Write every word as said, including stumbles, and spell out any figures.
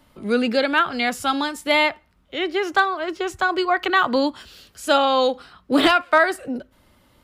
really good amount. And there's some months that it just don't, it just don't be working out, boo. So when I first